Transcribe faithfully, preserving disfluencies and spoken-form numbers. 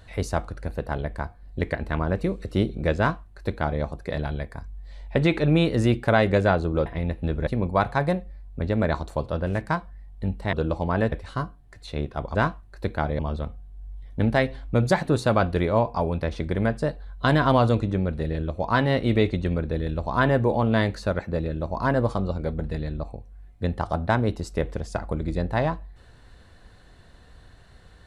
حساب كتكفت عليك لك أنت مالتيو أتي جزا كتكاري ياخد كإل عليك حجيك أدمي زي كراي جزا زبلو عينة نبرتي مقبار كاجن مجمر ياخد فولت أدلك أنت دلهم مالتي خا كتشيت أبغى كتكاري أمازون نمتاي مبزحتو سبعة دريو أو أنت شجرمته أنا أمازون كجمر دليل له أنا إيباي كجمر دليل له أنا بأونلاين كسرح دليل له أنا بخمسة قبر دليل له قنت قدامي تستيب ترسع كل جزء انتايا